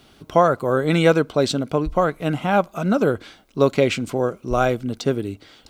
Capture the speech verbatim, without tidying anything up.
park or any other place in a public park and have another location for live nativity.